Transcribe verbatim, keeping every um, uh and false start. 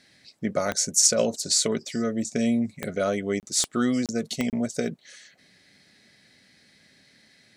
the box itself to sort through everything, evaluate the sprues that came with it.